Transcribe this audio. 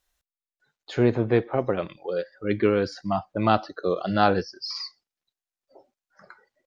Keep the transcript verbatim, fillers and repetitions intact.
Treat the problem with rigorous mathematical analysis.